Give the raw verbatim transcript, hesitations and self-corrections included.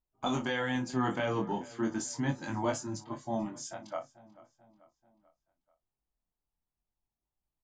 Other variants are available through the Smith and Wesson's Performance Center.